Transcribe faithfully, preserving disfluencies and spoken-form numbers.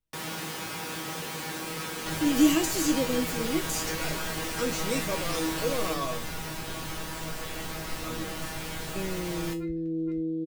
Wie hast du sie denn verletzt? Am Schnee verbrannt. Aua.